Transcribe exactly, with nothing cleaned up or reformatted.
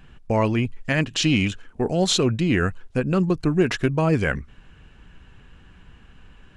Barley and cheese were all so dear that none but the rich could buy them.